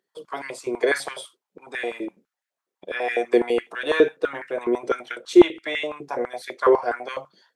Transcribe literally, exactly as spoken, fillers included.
pues, mis ingresos de, eh, de mi proyecto, mi emprendimiento en dropshipping. También estoy trabajando